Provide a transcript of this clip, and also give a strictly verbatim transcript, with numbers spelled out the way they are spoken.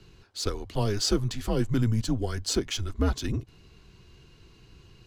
So apply a seventy-five millimeter wide section of matting